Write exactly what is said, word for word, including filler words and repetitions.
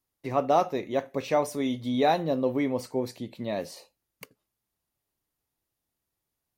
згадати, як почав свої діяння новий московський князь